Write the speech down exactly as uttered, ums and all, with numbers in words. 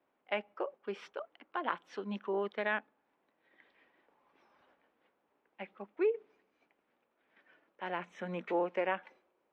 Ecco, questo è Palazzo Nicotera. Ecco qui, Palazzo Nicotera.